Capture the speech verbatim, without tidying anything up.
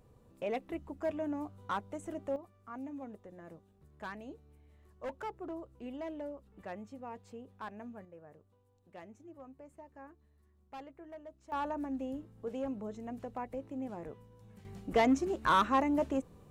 Electric కుక్కర్లోనూ అత్తెసరుతో అన్నం వండుతున్నారు. కానీ ఒకప్పుడు ఇళ్లల్లో గంజి వాచి అన్నం వండేవారు. గంజిని వంపేశాక పల్లెటూళ్ళల్లో చాలామంది ఉదయం భోజనంతో పాటే తినేవారు. గంజిని ఆహారంగా తీ